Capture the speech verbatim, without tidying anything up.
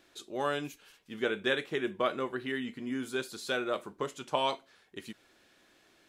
It's orange. You've got a dedicated button over here. You can use this to set it up for push to talk. If you